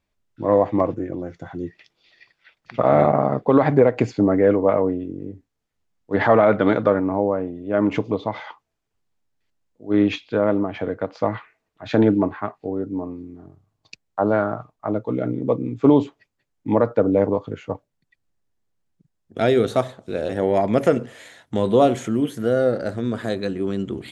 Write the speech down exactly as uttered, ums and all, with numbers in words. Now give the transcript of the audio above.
مروح مرضي، الله يفتح عليك. فكل واحد يركز في مجاله بقى وي... ويحاول على قد ما يقدر ان هو يعمل شغله صح، ويشتغل مع شركات صح عشان يضمن حقه ويضمن على على كل، يعني يضمن فلوسه، المرتب اللي هياخده اخر الشهر. ايوه صح. لا، هو عامة موضوع الفلوس ده اهم حاجة اليومين دول.